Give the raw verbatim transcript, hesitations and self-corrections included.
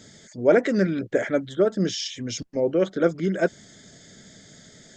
ولكن ال... احنا دلوقتي مش مش موضوع اختلاف جيل قد